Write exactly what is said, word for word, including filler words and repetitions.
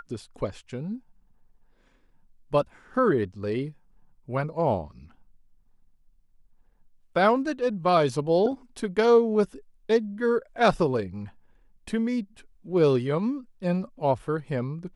this question, but hurriedly went on. Found it advisable to go with Edgar Atheling to meet William and offer him the